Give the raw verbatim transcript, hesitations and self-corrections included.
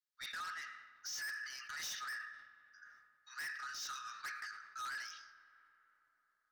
We know it, said the Englishman, who had consumed McGarley.